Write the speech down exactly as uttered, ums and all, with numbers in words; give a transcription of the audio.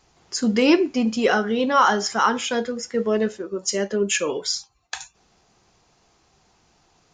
Zudem dient die Arena als Veranstaltungsgebäude für Konzerte und Shows.